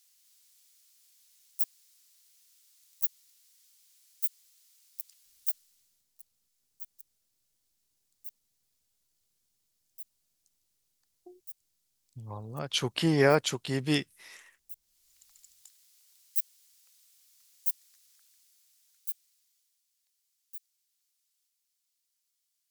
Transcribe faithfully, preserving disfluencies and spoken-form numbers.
Vallahi çok iyi ya. Çok iyi bir